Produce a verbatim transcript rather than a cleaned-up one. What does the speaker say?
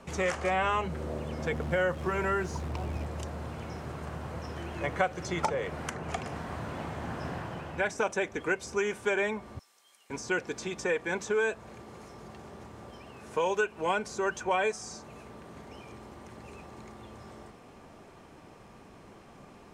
Tape down, take a pair of pruners, and cut the T-tape. Next, I'll take the grip sleeve fitting, insert the T-tape into it, fold it once or twice,